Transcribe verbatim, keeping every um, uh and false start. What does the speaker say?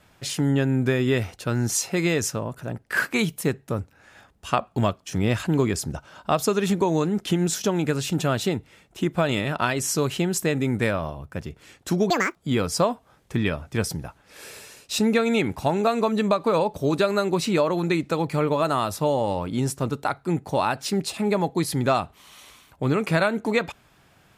십 년대에 전 세계에서 가장 크게 히트했던 팝 음악 중에 한 곡이었습니다. 앞서 들으신 곡은 김수정님께서 신청하신 티파니의 I Saw Him Standing There까지 두 곡 이어서 들려드렸습니다. 신경희님, 건강검진 받고요. 고장난 곳이 여러 군데 있다고 결과가 나와서 인스턴트 딱 끊고 아침 챙겨 먹고 있습니다. 오늘은 계란국에